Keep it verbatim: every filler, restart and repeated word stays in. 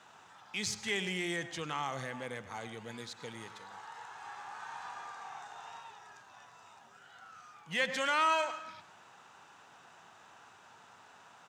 इसके लिए ये चुनाव है मेरे भाइयों बहनों, इसके लिए चुनाव। ये चुनाव